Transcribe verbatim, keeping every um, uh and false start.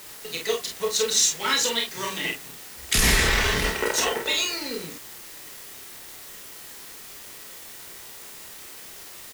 You've got to put some swaz on it, Grummet. Topping!